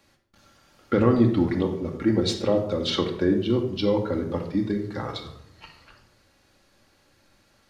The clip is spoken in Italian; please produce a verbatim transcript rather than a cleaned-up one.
Per ogni turno, la prima estratta al sorteggio gioca le partite in casa.